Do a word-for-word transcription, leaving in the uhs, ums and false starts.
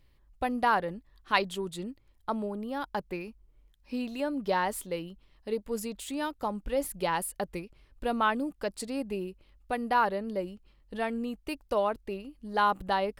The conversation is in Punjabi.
ਭੰਡਾਰਨ, ਹਾਈਡ੍ਰੋਜਨ, ਅਮੋਨੀਆ ਅਤੇ ਹੀਲੀਅਮ ਗੈਸ ਲਈ ਰਿਪੋਜ਼ਿਟਰੀਆਂ, ਕੰਪਰੈੱਸ ਗੈਸ ਅਤੇ ਪ੍ਰਮਾਣੂ ਕਚਰੇ ਦੇ ਭੰਡਾਰਨ ਲਈ ਰਣਨੀਤਕ ਤੌਰ ਤੇ ਲਾਭਦਾਇਕ